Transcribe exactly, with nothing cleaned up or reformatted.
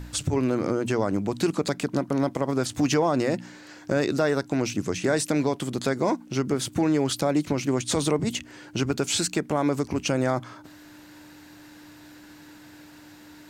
wspólnym działaniu, bo tylko takie naprawdę współdziałanie daje taką możliwość. Ja jestem gotów do tego, żeby wspólnie ustalić możliwość, co zrobić, żeby te wszystkie plamy wykluczenia